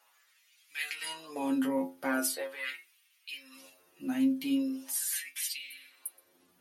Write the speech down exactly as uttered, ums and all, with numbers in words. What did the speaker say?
Marilyn Monroe passed away in nineteen sixty.